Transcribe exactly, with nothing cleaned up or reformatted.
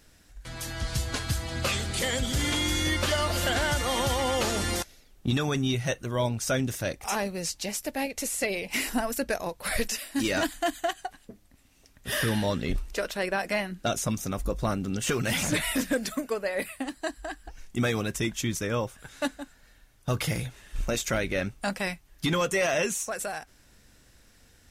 Can't leave your hat on. You know when you hit the wrong sound effect? I was just about to say. That was a bit awkward. Yeah. Full Monty. Do you want to try that again? That's something I've got planned on the show next. Don't go there. You might want to take Tuesday off. Okay, let's try again. Okay. Do you know what day it is? What's that?